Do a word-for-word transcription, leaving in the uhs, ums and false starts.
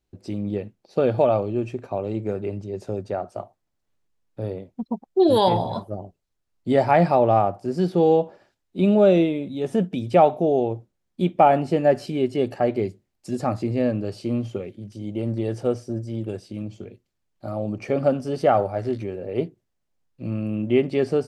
经验，所以后来我就去考了一个连结车驾照。对，酷直接驾哦。照也还好啦，只是说因为也是比较过一般现在企业界开给职场新鲜人的薪水，以及连结车司机的薪水，啊、我们权衡之下，我还是觉得，诶，嗯，连结车